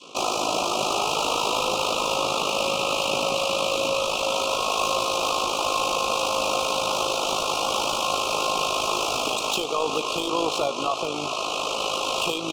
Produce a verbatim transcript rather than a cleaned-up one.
Check all the cables, I have nothing came